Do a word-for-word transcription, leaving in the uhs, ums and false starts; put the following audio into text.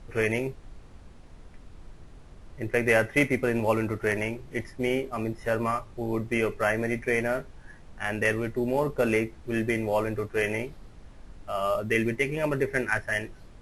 training. In fact, there are three people involved into training. It's me, Amit Sharma, who would be your primary trainer, and there will be two more colleagues who will be involved into training. Uh, they'll be taking up a different assign